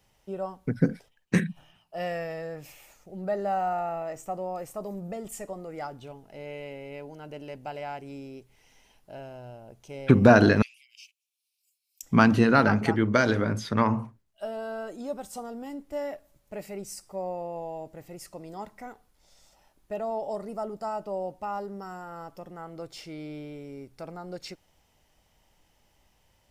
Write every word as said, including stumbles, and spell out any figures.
Giro. Eh, un bel, è stato, è stato un bel secondo viaggio, è una delle Baleari eh, Più che belle, no? Ma in generale anche guarda, più belle, penso, no? eh, io personalmente preferisco, preferisco Minorca, però ho rivalutato Palma tornandoci, tornandoci